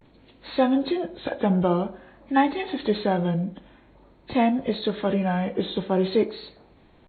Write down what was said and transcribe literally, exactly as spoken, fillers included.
seventeenth September nineteen fifty-seven, ten is to forty-nine is to forty-six.